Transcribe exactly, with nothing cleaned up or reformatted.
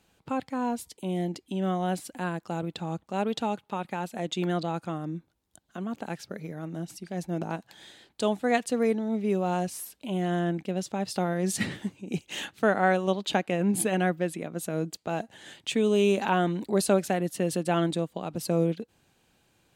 podcast and email us at glad we talked, glad we talked podcast at gmail dot com. I'm not the expert here on this. You guys know that. Don't forget to rate and review us and give us five stars for our little check-ins and our busy episodes. But truly, um, we're so excited to sit down and do a full episode